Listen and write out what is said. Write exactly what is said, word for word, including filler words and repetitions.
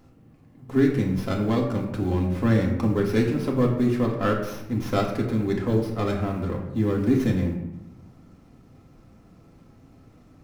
Greetings and welcome to On Frame, conversations about visual arts in Saskatoon with host Alejandro. You are listening